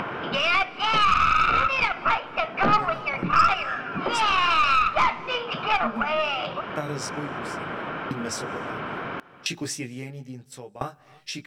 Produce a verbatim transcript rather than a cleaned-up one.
Yeah, yeah! You need a place to go with your tires. Yeah! Just need to get away! Dar războiul se imesăvătă. Și cu sirienii din Țoba și